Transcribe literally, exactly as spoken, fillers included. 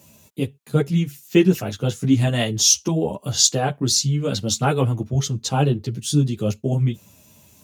jeg kan godt lide fedtet faktisk også, fordi han er en stor og stærk receiver. Altså man snakker om, at han kunne bruge som tight end, det betyder, at de kan også bruge ham i